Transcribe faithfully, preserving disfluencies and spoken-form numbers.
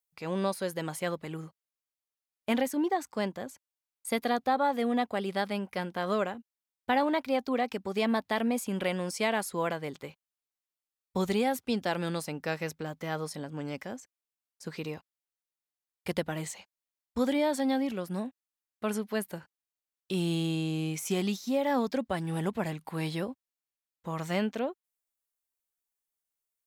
que un oso es demasiado peludo. En resumidas cuentas, se trataba de una cualidad encantadora para una criatura que podía matarme sin renunciar a su hora del té. ¿Podrías pintarme unos encajes plateados en las muñecas?, sugirió. ¿Qué te parece? Podrías añadirlos, ¿no? Por supuesto. ¿Y si eligiera otro pañuelo para el cuello? ¿Por dentro?